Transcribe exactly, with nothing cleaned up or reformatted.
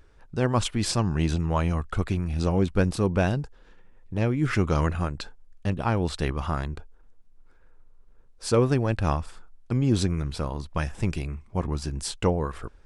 There must be some reason why your cooking has always been so bad. Now you shall go and hunt, and I will stay behind." So they went off, amusing themselves by thinking what was in store for